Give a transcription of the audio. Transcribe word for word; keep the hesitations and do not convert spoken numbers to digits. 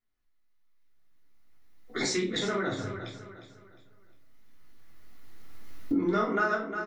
Sí, es una buena zona. No, nada, nada.